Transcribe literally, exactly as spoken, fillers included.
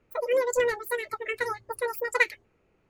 The only original members still active in arcade, with Tony Smith Chewbacca.